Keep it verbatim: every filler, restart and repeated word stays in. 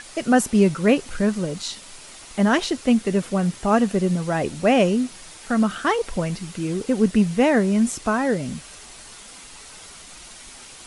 It must be a great privilege, and I should think that if one thought of it in the right way, from a high point of view, it would be very inspiring.